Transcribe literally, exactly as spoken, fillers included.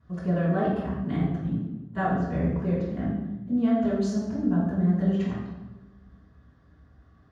altogether like Captain Anthony. That was very clear to him, and yet there was something about the man that attracted him.